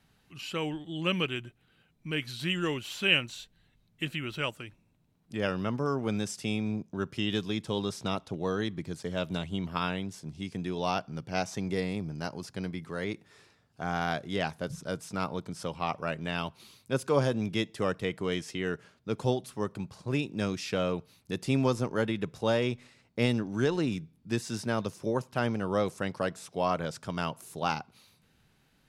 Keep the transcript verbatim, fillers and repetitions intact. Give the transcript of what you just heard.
so limited makes zero sense if he was healthy. Yeah, remember when this team repeatedly told us not to worry because they have Nyheim Hines and he can do a lot in the passing game and that was going to be great? Uh, yeah, that's that's not looking so hot right now. Let's go ahead and get to our takeaways here. The Colts were a complete no-show. The team wasn't ready to play. And really, this is now the fourth time in a row Frank Reich's squad has come out flat.